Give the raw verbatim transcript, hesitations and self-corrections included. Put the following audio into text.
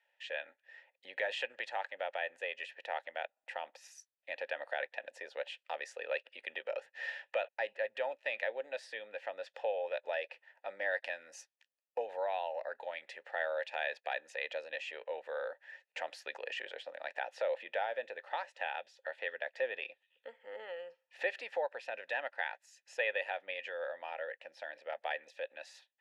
You guys shouldn't be talking about Biden's age. You should be talking about Trump's anti-democratic tendencies, which obviously, like, you can do both. But I, I don't think, I wouldn't assume that from this poll that, like, Americans overall are going to prioritize Biden's age as an issue over Trump's legal issues or something like that. So if you dive into the crosstabs, our favorite activity, mm-hmm. fifty-four percent of Democrats say they have major or moderate concerns about Biden's fitness